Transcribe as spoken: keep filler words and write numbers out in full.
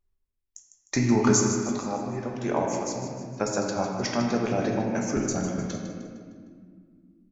Die Juristen vertraten jedoch die Auffassung, dass der Tatbestand der Beleidigung erfüllt sein könnte.